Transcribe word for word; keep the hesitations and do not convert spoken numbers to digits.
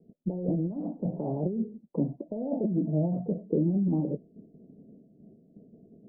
By in nachtsafari komt ôf yn 'e each te stean mei de